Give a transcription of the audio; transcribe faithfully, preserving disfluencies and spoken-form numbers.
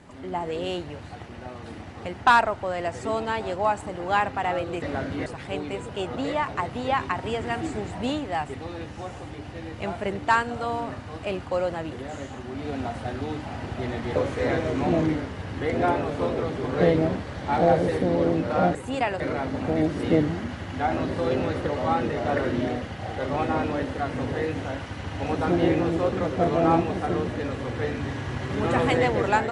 la de ellos. El párroco de la zona llegó hasta el lugar para bendecir a los agentes que día a día arriesgan sus vidas enfrentando el coronavirus. Venga a nosotros tu reino, hágase tu voluntad. Danos hoy nuestro pan de cada día, perdona nuestras ofensas, como también nosotros perdonamos a los que nos ofenden. Mucha gente burlando